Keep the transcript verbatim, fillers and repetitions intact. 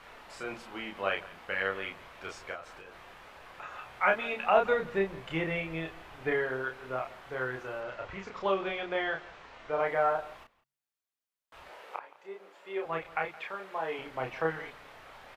since we've like barely discussed it? I mean, other than getting there, the, there is a, a piece of clothing in there that I got. I didn't feel like I turned my, my treasure